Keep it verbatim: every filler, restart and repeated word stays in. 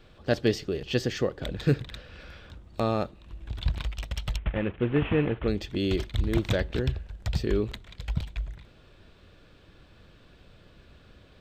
That's basically it. It's just a shortcut. uh, and its position is going to be new vector two